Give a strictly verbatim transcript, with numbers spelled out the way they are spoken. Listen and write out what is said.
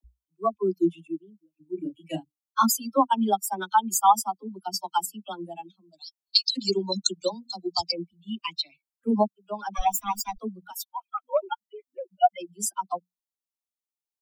dua puluh tujuh Juni dua ribu dua puluh tiga. Aksi itu akan dilaksanakan di salah satu bekas lokasi pelanggaran H A M berat, yaitu di Rumah Gedong, Kabupaten Pidi, Aceh. Rumah Gedong adalah salah satu bekas strategis atau